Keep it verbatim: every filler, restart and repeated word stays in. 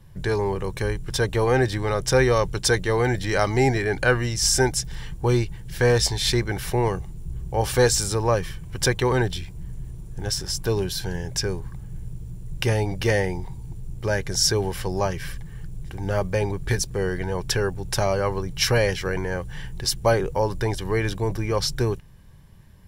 dealing with, okay? Protect your energy. When I tell y'all protect your energy, I mean it in every sense, way, fashion, shape, and form. All facets of life. Protect your energy. And that's a Steelers fan, too. Gang, gang. Black and silver for life. Do not bang with Pittsburgh and their terrible tie. Y'all really trash right now. Despite all the things the Raiders going through, y'all still